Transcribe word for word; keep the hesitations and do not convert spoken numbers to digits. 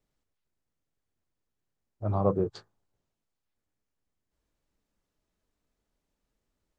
يا نهار ابيض.